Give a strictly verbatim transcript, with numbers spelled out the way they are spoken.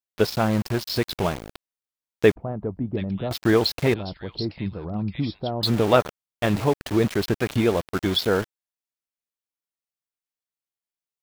the scientists explained. They plan to begin industrial-scale applications around two thousand eleven and hope to interest the tequila producer.